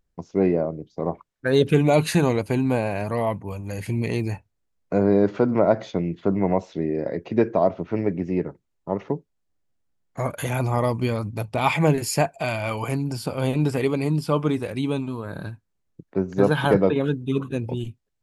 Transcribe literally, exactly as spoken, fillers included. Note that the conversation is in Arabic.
مصرية يعني بصراحة. ايه، فيلم اكشن ولا فيلم رعب ولا فيلم ايه ده؟ آه، فيلم أكشن، فيلم مصري، أكيد أنت عارفه، فيلم الجزيرة. عارفه؟ اه يا نهار ابيض، ده بتاع احمد السقا وهند ص... هند تقريبا، هند صبري تقريبا، وكذا بالظبط حد كده. جامد جدا فيه.